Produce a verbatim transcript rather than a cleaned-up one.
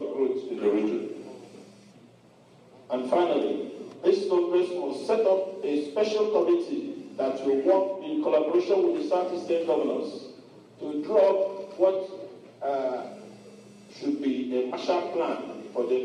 roots in the region. And finally, this Congress will set up a special committee that will work in collaboration with the Southeast State governors to draw up what uh, should be a Marshall Plan for the